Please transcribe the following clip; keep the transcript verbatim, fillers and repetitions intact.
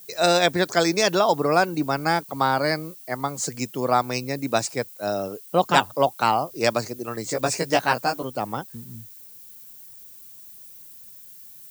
uh, episode kali ini adalah obrolan di mana kemarin emang segitu ramainya di basket uh, lokal. Ya, lokal ya basket Indonesia, basket, basket Jakarta terutama. Mm-hmm.